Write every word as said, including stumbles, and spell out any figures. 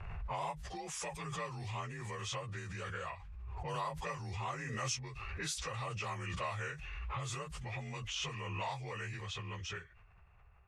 آپ کو فقر کا روحانی ورثہ دے دیا گیا اور آپ کا روحانی نسب اس طرح جا ملتا ہے حضرت محمد صلی اللہ علیہ وسلم سے۔